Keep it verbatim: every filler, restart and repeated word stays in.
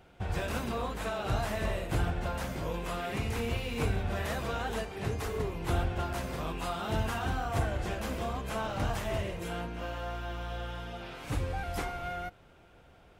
जन्मों का है नाता हमारी मैं बालक तू माता हमारा जन्मों का है नाता।